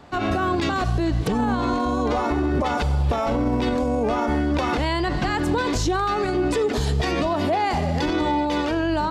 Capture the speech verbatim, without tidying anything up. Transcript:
And if that's what you're into,